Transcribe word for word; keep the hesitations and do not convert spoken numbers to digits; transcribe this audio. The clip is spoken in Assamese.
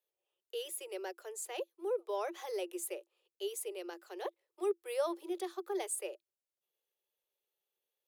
এই চিনেমাখন চাই মোৰ বৰ ভাল লাগিছে। এই চিনেমাখনত মোৰ প্ৰিয় অভিনেতাসকল আছে।